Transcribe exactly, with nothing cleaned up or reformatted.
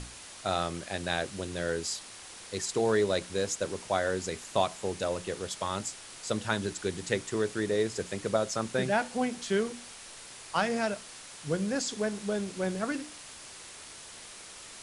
Um, and that when there's a story like this that requires a thoughtful, delicate response, sometimes it's good to take two or three days to think about something. At that point too, I had, when this, when, when, when everything,